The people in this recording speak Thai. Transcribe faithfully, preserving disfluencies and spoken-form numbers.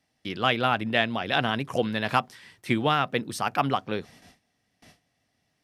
ไล่ล่าดินแดนใหม่และอาณานิคมเนี่ยนะครับถือว่าเป็นอุตสาหกรรมหลักเลย